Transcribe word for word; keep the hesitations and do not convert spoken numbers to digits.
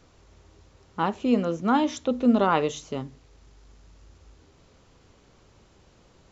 афина знаешь что ты нравишься